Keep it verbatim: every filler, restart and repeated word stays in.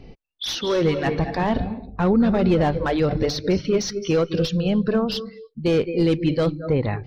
Suelen atacar a una variedad mayor de especies que otros miembros de Lepidoptera.